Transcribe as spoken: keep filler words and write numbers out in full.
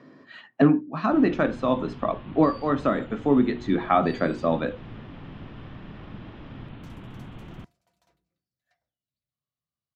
And how do they try to solve this problem? Or, or sorry, before we get to how they try to solve it,